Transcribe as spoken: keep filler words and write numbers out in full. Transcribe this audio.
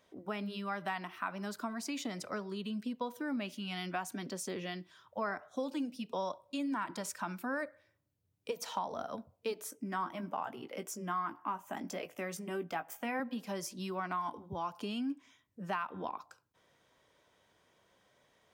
when you are then having those conversations or leading people through making an investment decision or holding people in that discomfort, it's hollow. It's not embodied. It's not authentic. There's no depth there because you are not walking that walk.